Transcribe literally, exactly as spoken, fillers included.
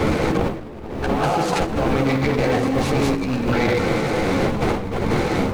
And this is dominated especially in